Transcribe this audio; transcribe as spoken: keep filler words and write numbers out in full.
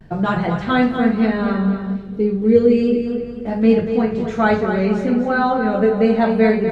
I've not had time for him. They really have made a point to try to raise him well. You know, they, they have very